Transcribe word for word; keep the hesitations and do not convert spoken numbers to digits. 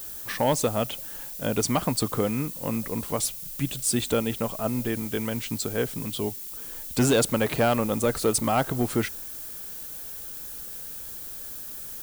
Chance hat, äh, das machen zu können und, und was bietet sich da nicht noch an, den, den Menschen zu helfen und so. Das ist erstmal der Kern und dann sagst du als Marke, wofür